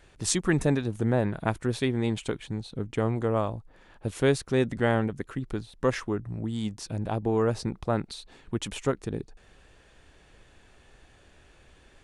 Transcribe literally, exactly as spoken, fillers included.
The superintendent of the men, after receiving the instructions of Joam Garral, had first cleared the ground of the creepers, brushwood, weeds, and arborescent plants which obstructed it.